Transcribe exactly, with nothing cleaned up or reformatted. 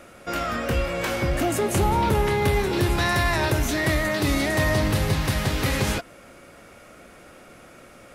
Cause it's all that really matters in the end.